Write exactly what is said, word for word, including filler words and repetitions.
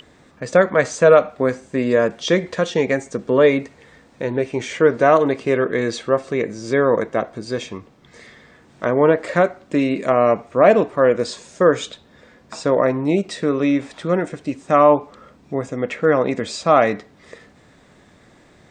I start my setup with the uh, jig touching against the blade and making sure the dial indicator is roughly at zero at that position. I want to cut the uh, bridle part of this first, so I need to leave two hundred fifty thou worth of material on either side.